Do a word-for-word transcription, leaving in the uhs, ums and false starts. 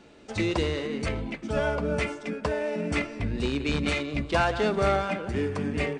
Today, today, living in Georgia world.